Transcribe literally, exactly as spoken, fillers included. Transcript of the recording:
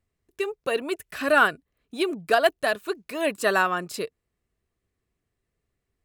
تم پٔرِمٕتۍ كھران یم غلط طرفہٕ گٲڑۍ چلاوان چھِ۔